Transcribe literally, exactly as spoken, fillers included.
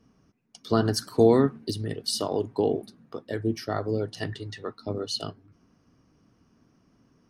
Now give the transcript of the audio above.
The planet's core is made of solid gold, but every traveler attempting to recover some.